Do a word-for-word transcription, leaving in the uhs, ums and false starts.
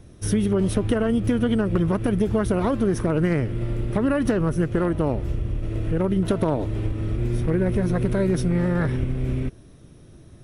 スイッチボーに食器洗いに行ってる時なんかにばったり出くわしたらアウトですからね。食べられちゃいますね、ペロリと。ペロリンチョと。それだけは避けたいですね。